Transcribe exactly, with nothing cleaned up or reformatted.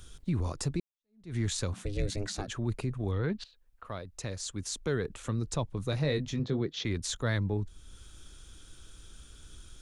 "You ought to be ashamed of yourself for using such wicked words," cried Tess with spirit from the top of the hedge into which she had scrambled.